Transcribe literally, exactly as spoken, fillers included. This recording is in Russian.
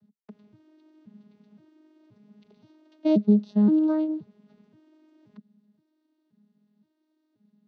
Пятница онлайн.